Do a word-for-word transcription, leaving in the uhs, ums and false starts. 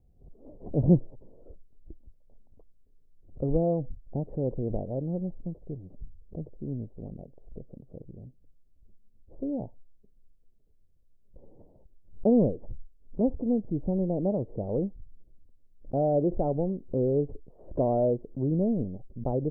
Or well, actually I'll tell you about that. No, that's Thanksgiving. Thanksgiving is the one that's different for everyone. So yeah. Anyways, let's get into Sunday Night Metal, shall we? Uh, this album is Scars Remain by